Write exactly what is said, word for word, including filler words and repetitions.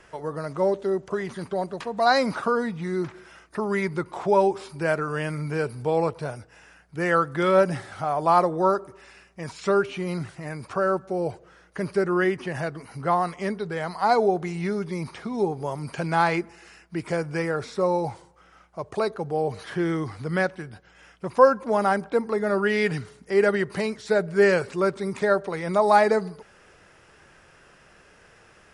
But we're going to go through, preach, and so on and so forth. But I encourage you to read the quotes that are in this bulletin. They are good. Uh, a lot of work and searching and prayerful consideration had gone into them. I will be using two of them tonight because they are so applicable to the message. The first one I'm simply going to read. A W Pink said this. Listen carefully. In the light of